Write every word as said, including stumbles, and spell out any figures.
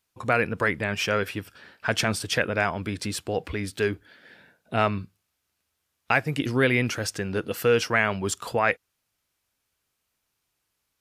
about it in the breakdown show. If you've had a chance to check that out on B T Sport, please do. Um, I think it's really interesting that the first round was quite